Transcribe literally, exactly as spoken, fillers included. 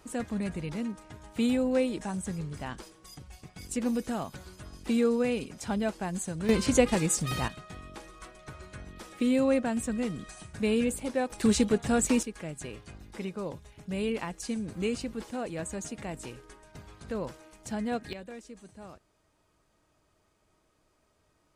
에서 보내드리는 브이오에이 방송입니다. 지금부터 브이오에이 저녁 방송을 시작하겠습니다. 브이오에이 방송은 매일 새벽 두 시부터 세 시까지, 그리고 매일 아침 네 시부터 여섯 시까지, 또 저녁 여덟 시부터